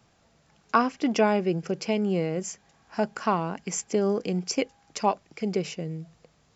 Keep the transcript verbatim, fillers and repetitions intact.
After driving for ten years her car is still in tip top condition